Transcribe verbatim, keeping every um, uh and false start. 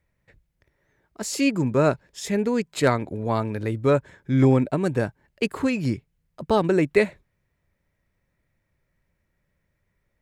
ꯑꯁꯤꯒꯨꯝꯕ ꯁꯦꯟꯗꯣꯏ ꯆꯥꯡ ꯋꯥꯡꯅ ꯂꯩꯕ ꯂꯣꯟ ꯑꯃꯗ ꯑꯩꯈꯣꯏꯒꯤ ꯑꯄꯥꯝꯕ ꯂꯩꯇꯦ!